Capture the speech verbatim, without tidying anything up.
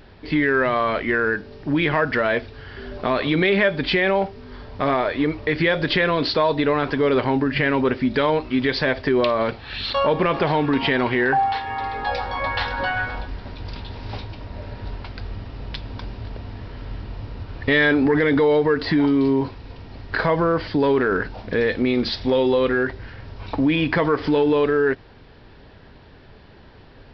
to your uh, your Wii hard drive. Uh, you may have the channel. Uh, you, if you have the channel installed, you don't have to go to the Homebrew channel. But if you don't, you just have to uh, open up the Homebrew channel here. And we're going to go over to Cover Floater. It means flow loader. Wii Cover Flow Loader.